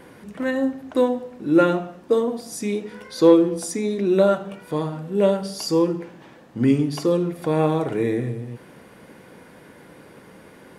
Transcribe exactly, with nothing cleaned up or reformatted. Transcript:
Re, do, la, do, si, sol, si, la, fa, la, sol, mi, sol, fa, re.